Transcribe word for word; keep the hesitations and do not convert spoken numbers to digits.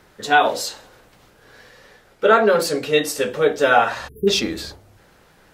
towels. But I've known some kids to put uh, tissues